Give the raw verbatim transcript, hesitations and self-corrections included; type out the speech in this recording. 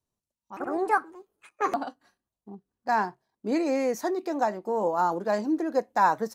긍정. 어, 그러니까 미리 선입견 가지고 아 우리가 힘들겠다. 그래서